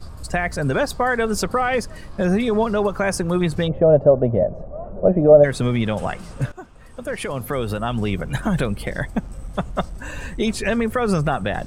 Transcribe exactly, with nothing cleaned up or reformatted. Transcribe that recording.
tax, and the best part of the surprise is that you won't know what classic movie is being shown until it begins. What if you go in there and it's a movie you don't like? If they're showing Frozen, I'm leaving. I don't care. Each, I mean, Frozen's not bad.